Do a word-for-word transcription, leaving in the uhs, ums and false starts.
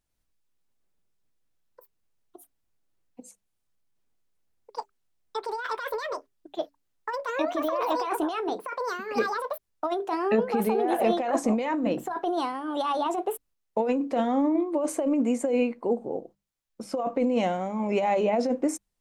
Eu queria, eu quero assim, me amei. Ok. Eu queria, eu quero assim, me amei. Sua opinião, e aí a gente... Ou então, Eu você me queria, diz eu aí quero assim, me amei. sua opinião, e aí a gente... Ou então você me diz aí o- o- sua opinião, e aí a gente